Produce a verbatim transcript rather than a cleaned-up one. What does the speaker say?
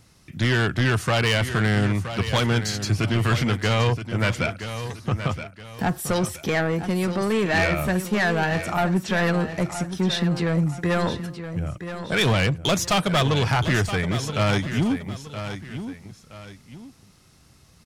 Do your do your Friday afternoon Friday deployment afternoon, to the new version of Go, and that's that. That's so scary. Can you believe that? Yeah. It says here that it's arbitrary execution during build. Yeah. Anyway, let's talk about little happier things. Uh, you.